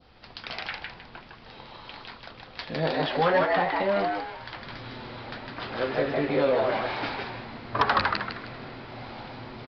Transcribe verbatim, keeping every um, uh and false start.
That's one attack down. I've got to do the other one.